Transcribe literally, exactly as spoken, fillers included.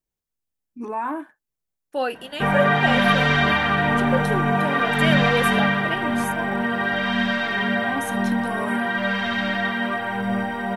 Lá? Foi, e nem foi um pé, foi um, tipo um tornozelo, esse da frente, sabe? Nossa, que dor.